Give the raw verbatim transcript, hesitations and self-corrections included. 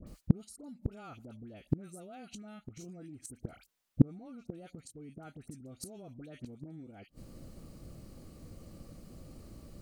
Плюском правда, блять, незалежна журналістика. Ви можете якось поєднати ці два слова, блять, в одному реченні.